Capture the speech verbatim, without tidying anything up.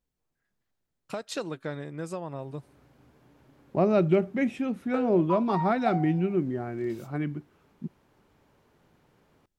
Kaç yıllık, hani ne zaman aldın? Valla dört beş yıl falan oldu ama hala memnunum yani. Hani